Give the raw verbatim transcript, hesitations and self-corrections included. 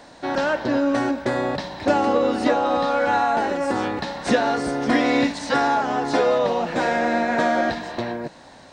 Close your eyes, just reach out your hand.